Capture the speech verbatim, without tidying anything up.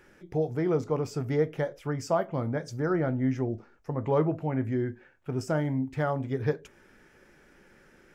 Port Vila's got a severe Cat three cyclone. That's very unusual from a global point of view for the same town to get hit